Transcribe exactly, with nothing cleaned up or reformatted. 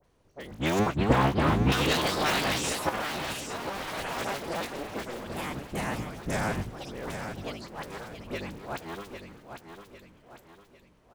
Getting what? Getting what? Getting what? Getting what?